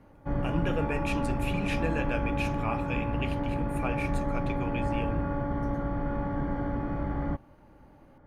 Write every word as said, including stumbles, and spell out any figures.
Andere Menschen sind viel schneller damit, Sprache in richtig und falsch zu kategorisieren.